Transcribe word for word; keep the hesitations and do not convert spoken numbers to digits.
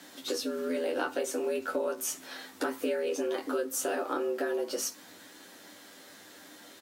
Just really lovely, some weird chords. My theory isn't that good, so I'm going to just